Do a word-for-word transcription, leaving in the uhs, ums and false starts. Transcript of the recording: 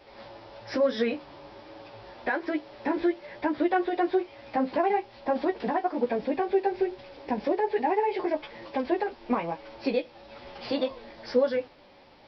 Служи. Танцуй, танцуй, танцуй, танцуй, танцуй. Танцуй, давай, давай, танцуй, давай по кругу, танцуй, танцуй, танцуй. Танцуй, танцуй, давай, давай еще кружок. Танцуй, танцуй. Майла, сидеть, сидеть, служи.